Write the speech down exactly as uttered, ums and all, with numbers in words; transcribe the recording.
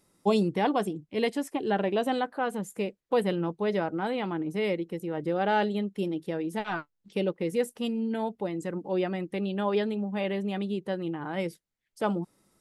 o veinte, algo así. El hecho es que las reglas en la casa es que pues él no puede llevar nadie a amanecer y que si va a llevar a alguien tiene que avisar, que lo que sí es que no pueden ser obviamente ni novias, ni mujeres, ni amiguitas, ni nada de eso. O sea, mujeres